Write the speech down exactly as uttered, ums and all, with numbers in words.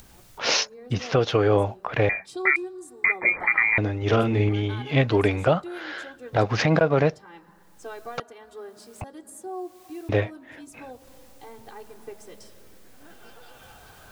있어줘요. 그래. 나는 이런 의미의 노래인가? 라고 생각을 했. 네.